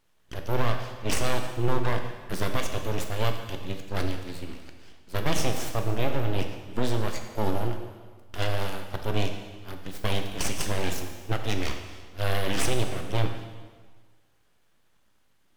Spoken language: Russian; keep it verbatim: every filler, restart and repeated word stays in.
которая решает много задач, которые стоят перед планетой Земли. Задачи сформулированы в вызовах ООН, э, которые предстоит решить человечеству. Например, э, решение проблем